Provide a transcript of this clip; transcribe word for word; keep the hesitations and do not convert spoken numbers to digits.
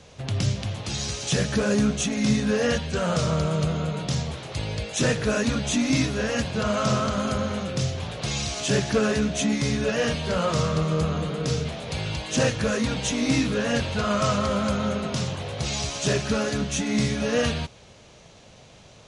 Čekajući vetar, čekajući vetar, čekajući vetar, čekajući vetar, čekajući vetar.